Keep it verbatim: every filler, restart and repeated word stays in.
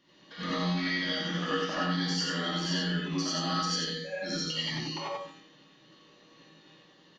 Um, we have heard Prime Minister Alexander Buonanotte is king.